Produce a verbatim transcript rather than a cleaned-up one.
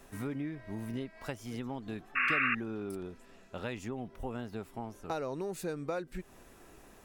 Venu, vous venez précisément de quelle euh, région ou province de France? Alors nous on fait un bal